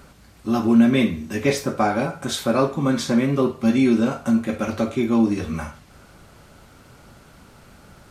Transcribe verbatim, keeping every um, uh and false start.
L'abonament d'aquesta paga es farà al començament del període en què pertoqui gaudir-ne.